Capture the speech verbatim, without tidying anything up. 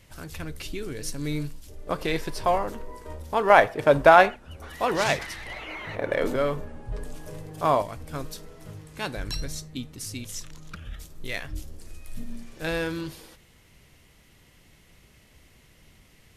I'm kind of curious. I mean, okay, if it's hard, alright. If I die, alright. Yeah, there we go. Oh, I can't. Goddamn, let's eat the seeds. Yeah. Um.